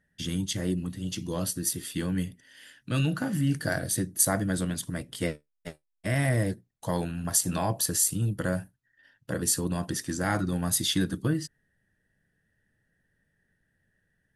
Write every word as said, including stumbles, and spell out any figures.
Gente, aí muita gente gosta desse filme, mas eu nunca vi, cara. Você sabe mais ou menos como é que é? É, qual uma sinopse assim pra, pra ver se eu dou uma pesquisada, dou uma assistida depois?